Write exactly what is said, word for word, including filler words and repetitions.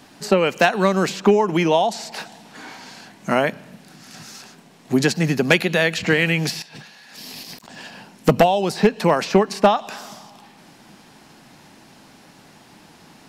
So if that runner scored, we lost. All right. We just needed to make it to extra innings. The ball was hit to our shortstop.